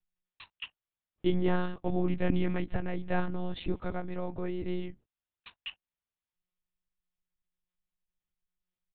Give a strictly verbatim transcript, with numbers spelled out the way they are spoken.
inya ũhũrithanie maita na ithano ciũkaga mĩrongo ĩrĩ.